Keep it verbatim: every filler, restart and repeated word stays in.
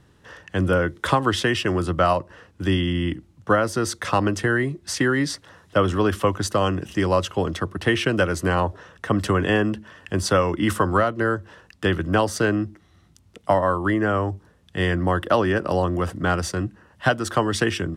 And the conversation was about the Brazos Commentary series that was really focused on theological interpretation that has now come to an end. And so Ephraim Radner, David Nelson, R R Reno, and Mark Elliott, along with Madison, had this conversation.